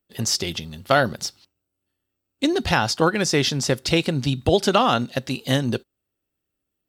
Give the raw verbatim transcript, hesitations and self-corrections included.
and staging environments. In the past, organizations have taken the bolted on at the end